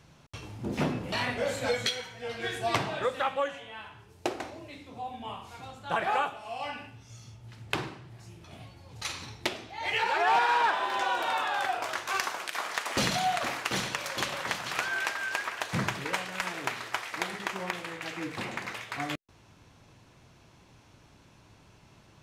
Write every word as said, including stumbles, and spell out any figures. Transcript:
Ruttaa pois! Punnittu homma! Tarkka! On!